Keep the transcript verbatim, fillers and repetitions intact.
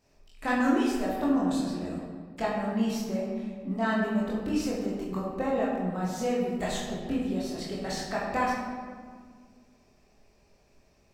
Κανονίστε, αυτό μόνο σας λέω. Κανονίστε να αντιμετωπίσετε την κοπέλα που μαζεύει τα σκουπίδια σας και τα σκατά